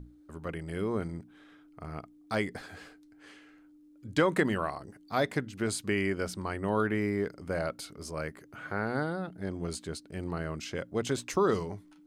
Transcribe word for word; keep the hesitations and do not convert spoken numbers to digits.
everybody knew. And uh, I don't get me wrong. I could just be this minority that was like, huh? And was just in my own shit, which is true.